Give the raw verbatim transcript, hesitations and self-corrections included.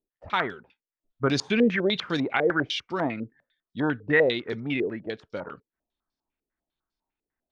tired. But as soon as you reach for the Irish Spring, your day immediately gets better.